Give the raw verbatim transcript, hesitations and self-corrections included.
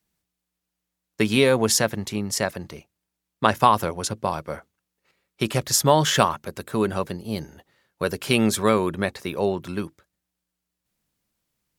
The year was seventeen seventy. My father was a barber. He kept a small shop at the Couenhoven Inn, where the King's Road met the Old Loop.